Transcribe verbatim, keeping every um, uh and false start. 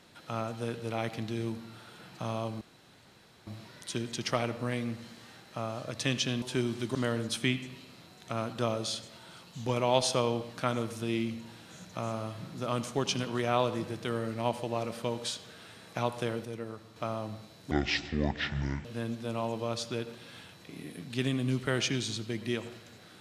uh, that, that I can do um, to, to try to bring uh, attention to the Samaritan's Feet uh, does, but also kind of the, uh, the unfortunate reality that there are an awful lot of folks out there that are um, less fortunate than, than all of us, that getting a new pair of shoes is a big deal.